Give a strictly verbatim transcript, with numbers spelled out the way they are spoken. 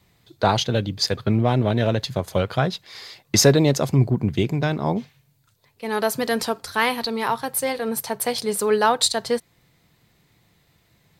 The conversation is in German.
Darsteller, die bisher drin waren, waren ja relativ erfolgreich. Ist er denn jetzt auf einem guten Weg in deinen Augen? Genau, das mit den Top drei hat er mir auch erzählt und ist tatsächlich so laut Statistik